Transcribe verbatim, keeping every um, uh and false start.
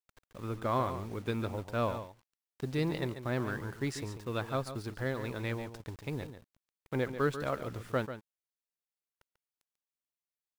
of the gong within the hotel, the din and clamor increasing till the house was apparently unable to contain it, when it burst out of the front